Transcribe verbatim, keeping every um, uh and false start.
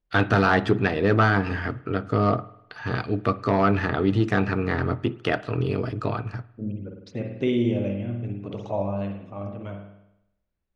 อันตรายจุดไหนได้บ้างนะครับแล้วก็หาอุปกรณ์หาวิธีการทำงานมาปิดแก็ปตรงนี้เอาไว้ก่อนครับมีแบบเซฟตี้อะไรเงี้ยเป็นโปรโตคอลอะไรของเขาใช่ไหม